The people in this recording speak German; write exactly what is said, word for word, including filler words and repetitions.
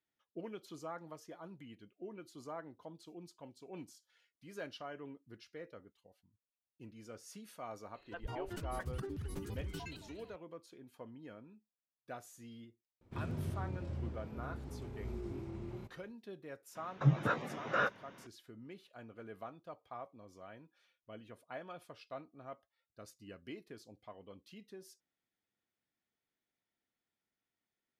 ohne zu sagen, was ihr anbietet, ohne zu sagen, komm zu uns, komm zu uns. Diese Entscheidung wird später getroffen. In dieser Seed-Phase habt ihr die Aufgabe, die Menschen so darüber zu informieren, dass sie anfangen, darüber nachzudenken, könnte der Zahnarzt, die Zahnarztpraxis für mich ein relevanter Partner sein, weil ich auf einmal verstanden habe, dass Diabetes und Parodontitis